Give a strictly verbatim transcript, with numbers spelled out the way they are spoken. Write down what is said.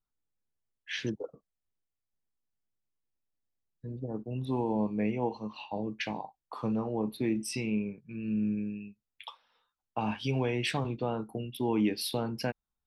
是的，现在工作没有很好找，可能我最近，嗯，啊，因为上一段工作也算在。